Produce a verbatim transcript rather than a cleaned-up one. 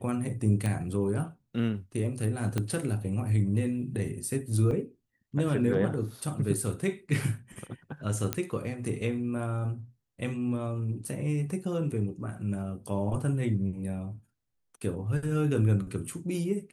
quan hệ tình cảm rồi á, Ừ, thì em thấy là thực chất là cái ngoại hình nên để xếp dưới. phải Nhưng mà xếp nếu dưới mà à? được chọn về sở thích, ở sở thích của em thì em ờ, em ờ, sẽ thích hơn về một bạn ờ, có thân hình ờ, kiểu hơi hơi gần gần kiểu chubby ấy,